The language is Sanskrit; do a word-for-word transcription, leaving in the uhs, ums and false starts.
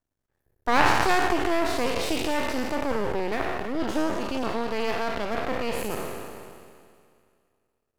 पाश्चात्तिक शैक्षिक चिन्तकरूपेण रूजो इति महोदयः प्रवर्तते स्म।